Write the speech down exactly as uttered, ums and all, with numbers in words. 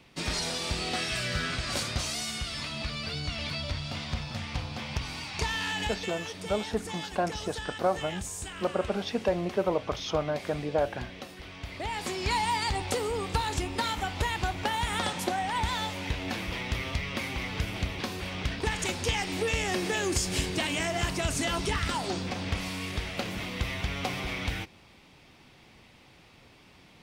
Explicacions de les circumstàncies que proven la preparació tècnica de la persona candidata.